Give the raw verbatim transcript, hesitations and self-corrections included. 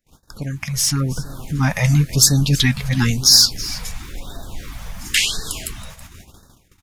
currently served by any passenger railway lines.